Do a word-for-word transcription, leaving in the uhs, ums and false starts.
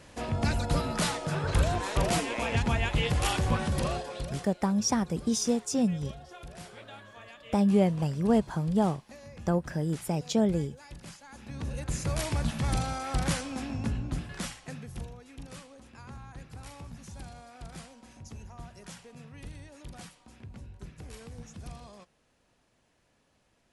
一个当下的一些建议，但愿每一位朋友都可以在这里